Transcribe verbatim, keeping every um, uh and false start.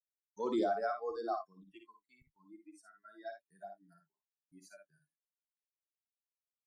Hori areago dela politikoki politizar nahiak eragindako izatea.